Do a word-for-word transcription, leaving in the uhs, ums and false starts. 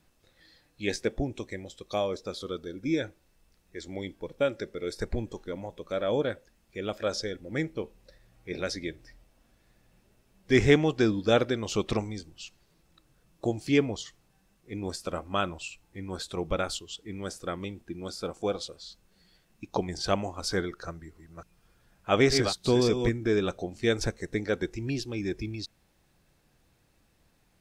Y este punto que hemos tocado a estas horas del día es muy importante, pero este punto que vamos a tocar ahora, que es la frase del momento, es la siguiente. Dejemos de dudar de nosotros mismos. Confiemos en nuestras manos, en nuestros brazos, en nuestra mente, en nuestras fuerzas, y comenzamos a hacer el cambio. A veces Eva, todo depende de la confianza que tengas de ti misma y de ti mismo.